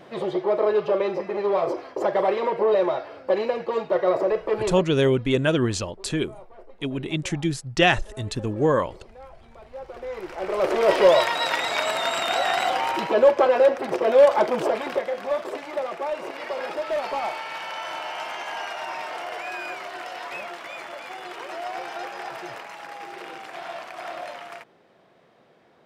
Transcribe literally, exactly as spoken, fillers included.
I told her there would be another result too. It would introduce death into the world.